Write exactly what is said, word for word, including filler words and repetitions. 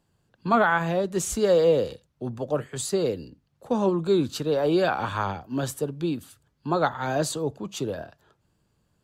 magaca hay'adda C I A uu boqor Xuseen ku howlgeli jiray ayaa ahaa Master Beef magacaas oo ku jira